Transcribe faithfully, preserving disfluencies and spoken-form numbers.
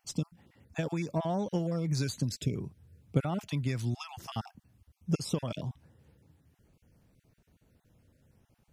that we all owe our existence to, but often give little thought, the soil.